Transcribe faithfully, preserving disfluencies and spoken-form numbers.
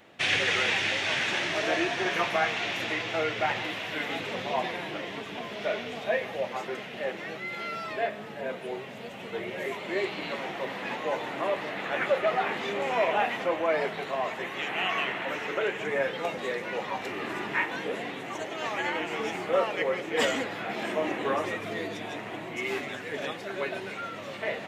And then he's going to come back to be turned back into the parking. So, A four hundred M, left airport, three eighty-eight, coming from Squawk Hub, and look at that, oh, that's a way of departing. And it's the military aircraft, the A four hundred is active. First point here, from for us, is Wednesday.